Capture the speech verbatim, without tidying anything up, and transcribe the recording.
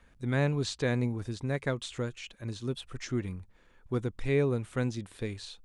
The man was standing with his neck outstretched and his lips protruding, with a pale and frenzied face.